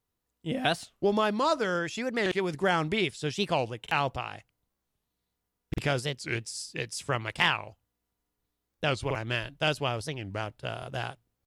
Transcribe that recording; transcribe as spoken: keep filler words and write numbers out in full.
Yes. Well, my mother, she would make it with ground beef, so she called it cow pie. Because it's it's it's from a cow. That's what I meant. That's why I was thinking about uh, that.